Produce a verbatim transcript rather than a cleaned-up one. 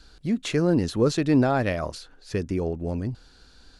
"You chillin' as wuss'n the night owls," said the old woman.